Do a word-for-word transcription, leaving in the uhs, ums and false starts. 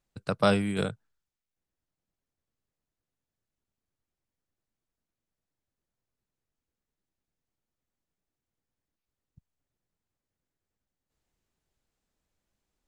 T'as pas eu... euh,